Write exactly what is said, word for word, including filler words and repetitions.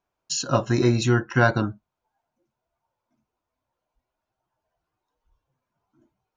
of the Azure Dragon.